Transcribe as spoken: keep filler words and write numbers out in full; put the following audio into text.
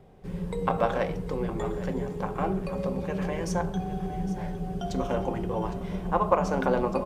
Apakah itu memang kenyataan atau mungkin rekayasa? Coba kalian komen di bawah. Apa perasaan kalian nonton